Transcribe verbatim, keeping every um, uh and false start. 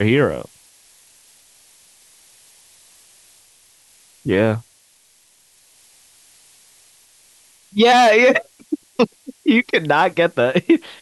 hero. Yeah. Yeah, yeah. You cannot get that.